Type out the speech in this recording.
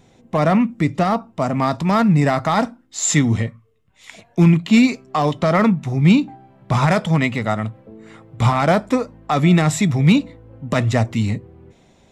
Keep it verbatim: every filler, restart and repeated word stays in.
परम पिता परमात्मा निराकार शिव है। उनकी अवतरण भूमि भारत होने के कारण भारत अविनाशी भूमि बन जाती है।